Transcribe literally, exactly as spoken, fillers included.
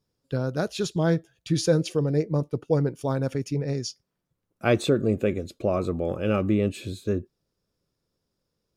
uh, that's just my two cents from an eight-month deployment flying F eighteen A's. I certainly think it's plausible, and I'll be interested